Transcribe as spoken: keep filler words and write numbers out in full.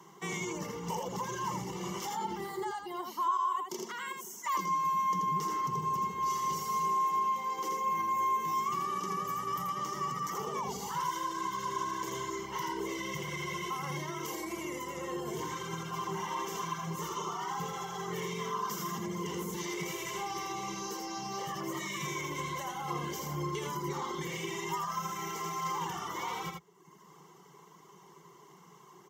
Open up your heart and say.